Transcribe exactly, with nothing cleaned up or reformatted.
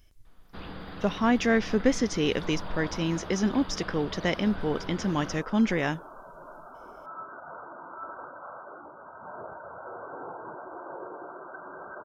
The hydrophobicity of these proteins is an obstacle to their import into mitochondria.